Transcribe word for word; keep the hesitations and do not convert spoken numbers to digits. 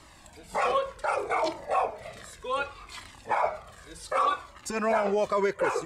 It's good. It's good. It's good. Turn around and walk away, Chris.